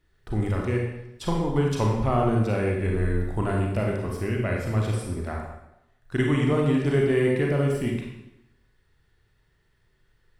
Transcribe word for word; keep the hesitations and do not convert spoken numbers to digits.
동일하게 천국을 전파하는 자에게는 고난이 따를 것을 말씀하셨습니다. 그리고 이러한 일들에 대해 깨달을 수 있기